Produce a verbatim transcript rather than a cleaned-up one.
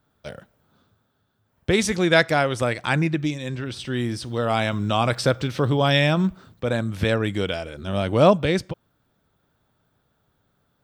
there. Basically, that guy was like, I need to be in industries where I am not accepted for who I am, but am very good at it. And they're like, well, baseball.